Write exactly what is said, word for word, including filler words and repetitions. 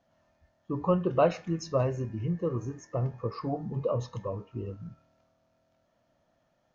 So konnte beispielsweise die hintere Sitzbank verschoben und ausgebaut werden.